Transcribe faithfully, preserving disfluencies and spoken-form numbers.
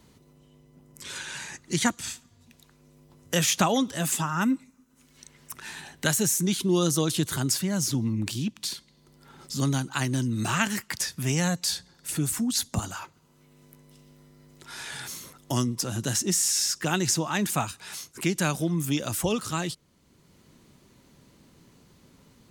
Ich habe erstaunt erfahren, dass es nicht nur solche Transfersummen gibt, sondern einen Marktwert für Fußballer. Und äh, das ist gar nicht so einfach. Es geht darum, wie erfolgreich